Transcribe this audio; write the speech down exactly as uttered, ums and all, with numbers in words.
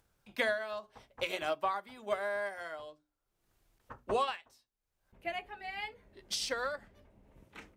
Girl in a Barbie world. What? Can I come in? Sure.